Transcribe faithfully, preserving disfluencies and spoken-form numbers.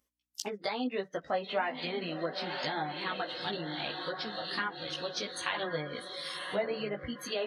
It's dangerous to place your identity in what you've done, how much money you make, what you've accomplished, what your title is, whether you're the P T A